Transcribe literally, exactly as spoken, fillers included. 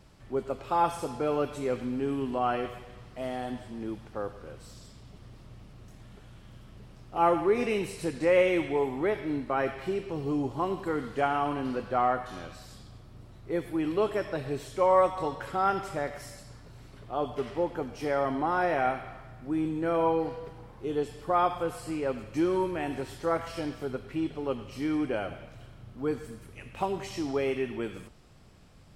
with the possibility of new life and new purpose. Our readings today were written by people who hunkered down in the darkness. If we look at the historical context of the book of Jeremiah, we know it is prophecy of doom and destruction for the people of Judah, with punctuated with